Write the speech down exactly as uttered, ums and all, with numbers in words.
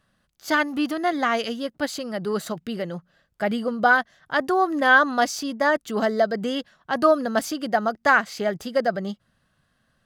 ꯆꯥꯟꯕꯤꯗꯨꯅ ꯂꯥꯏ ꯑꯌꯦꯛꯄꯁꯤꯡ ꯑꯗꯨ ꯁꯣꯛꯄꯤꯒꯅꯨ! ꯀꯔꯤꯒꯨꯝꯕ ꯑꯗꯣꯝꯅ ꯃꯁꯤꯗ ꯆꯨꯍꯜꯂꯕꯗꯤ, ꯑꯗꯣꯝꯅ ꯃꯁꯤꯒꯤꯗꯃꯛꯇ ꯁꯦꯜ ꯊꯤꯒꯗꯕꯅꯤ꯫